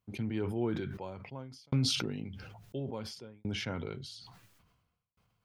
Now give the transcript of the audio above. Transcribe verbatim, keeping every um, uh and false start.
and can be avoided by applying sunscreen or by staying in the shadows.